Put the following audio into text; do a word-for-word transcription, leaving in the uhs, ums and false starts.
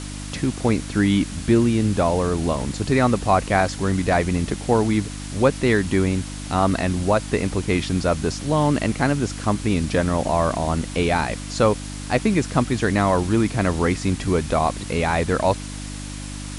two point three billion dollars loan. So today on the podcast, we're going to be diving into CoreWeave, what they are doing, um, and what the implications of this loan and kind of this company in general are on A I. So I think as companies right now are really kind of racing to adopt A I, they're also